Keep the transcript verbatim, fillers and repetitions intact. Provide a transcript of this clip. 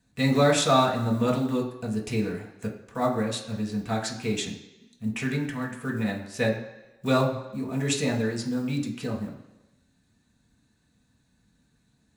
Danglars saw in the muddled look of the tailor the progress of his intoxication, and turning toward Ferdinand, said, "Well, you understand there is no need to kill him."